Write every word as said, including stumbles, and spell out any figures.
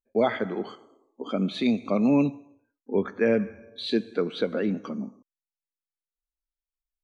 واحد وخمسين قانون وكتاب ستة وسبعين قانون.